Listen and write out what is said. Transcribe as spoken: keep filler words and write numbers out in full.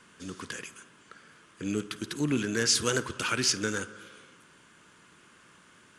منكم تقريبا، انه بتقولوا للناس، وانا كنت حريص ان انا